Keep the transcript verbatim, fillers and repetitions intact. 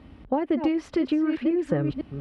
Why the deuce did you refuse him?